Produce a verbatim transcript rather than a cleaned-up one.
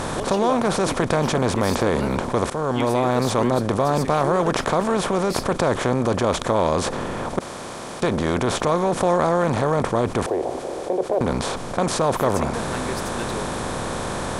So long as this pretension is maintained, with a firm reliance on that divine power which covers with its protection the just cause, we continue to struggle for our inherent right to freedom, independence, and self-government.